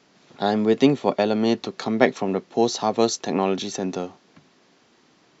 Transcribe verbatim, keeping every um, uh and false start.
I Am waiting For Ellamae to Come Back from The Post Harvest Technology Centre